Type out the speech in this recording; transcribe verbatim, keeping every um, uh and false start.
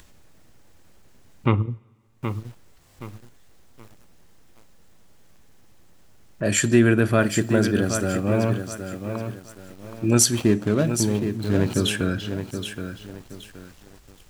Hı hı. Hı hı. Hı hı. Ya şu devirde Ya fark şu etmez devirde biraz daha fark etmez ama biraz daha ama nasıl bir şey yapıyorlar ki nasıl bir ne şey yapıyorlar üzerine ki ne çalışıyorlar. üzerine çalışıyorlar.